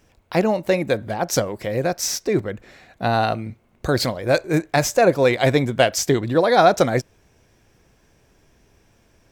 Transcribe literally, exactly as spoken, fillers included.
I don't think that that's okay. That's stupid. Um, personally, that aesthetically, I think that that's stupid. You're like, oh, that's a nice